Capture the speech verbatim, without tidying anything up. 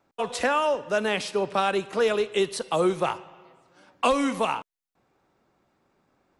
I'll tell the National Party clearly it's over. Over.